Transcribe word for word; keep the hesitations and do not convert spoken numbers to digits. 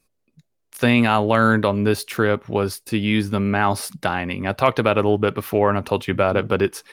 thing I learned on this trip was to use the mouse dining. I talked about it a little bit before and I told you about it, but it's